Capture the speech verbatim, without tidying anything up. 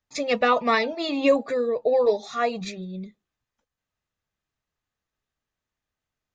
About my mediocre oral hygiene.